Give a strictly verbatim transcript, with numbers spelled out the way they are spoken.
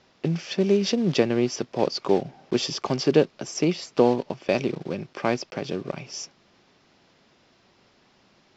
Inflation generally supports gold, which is considered a safe store of value when price pressures rise.